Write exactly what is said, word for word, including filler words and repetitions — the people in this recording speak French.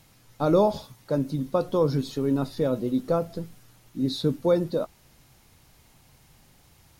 Alors, quand il patauge sur une affaire délicate, il se pointe